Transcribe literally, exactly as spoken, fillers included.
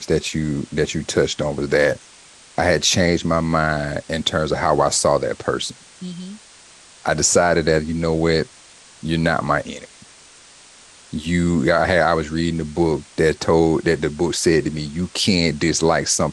that you that you touched on was that I had changed my mind in terms of how I saw that person. Mm-hmm. I decided that, you know what, you're not my enemy. You, I had, I was reading the book that told that the book said to me, you can't dislike some